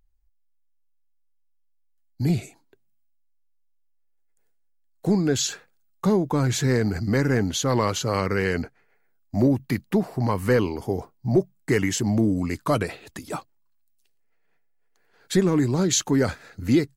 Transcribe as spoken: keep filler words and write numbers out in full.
Niin. Kunnes kaukaiseen meren salasaareen muutti tuhma velho mukkelismuuli kadehtija. Sillä oli laiskoja, viekkaita